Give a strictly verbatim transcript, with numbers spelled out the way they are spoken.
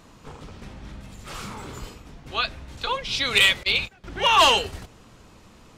What? Don't shoot at me! Whoa!